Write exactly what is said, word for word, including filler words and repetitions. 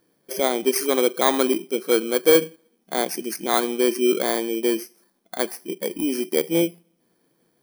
And this is one of the commonly preferred methods as it is non-invasive and it is actually an easy technique.